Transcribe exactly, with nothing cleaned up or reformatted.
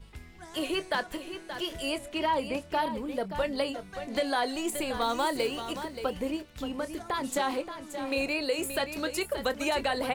ਇਹ ਤੱਥ ਕਿ ਇਸ ਕਿਰਾਏ ਦੇ ਘਰ ਨੂੰ ਲੱਭਣ ਲਈ ਦਲਾਲੀ ਸੇਵਾਵਾਂ ਲਈ ਇੱਕ ਪੱਧਰੀ ਕੀਮਤ ਢਾਂਚਾ ਹੈ, ਮੇਰੇ ਲਈ ਸੱਚਮੁੱਚ ਇੱਕ ਵਧੀਆ ਗੱਲ ਹੈ।